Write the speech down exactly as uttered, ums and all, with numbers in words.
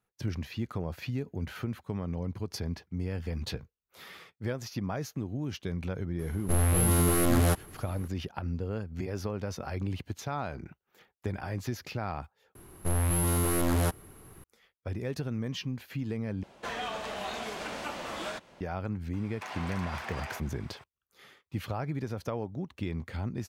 zwischen vier Komma vier und fünf Komma neun Prozent mehr Rente. Während sich die meisten Ruheständler über die Erhöhung freuen, fragen sich andere, wer soll das eigentlich bezahlen? Denn eins ist klar, weil die älteren Menschen viel länger leben, Jahren weniger Kinder nachgewachsen sind. Die Frage, wie das auf Dauer gut gehen kann, ist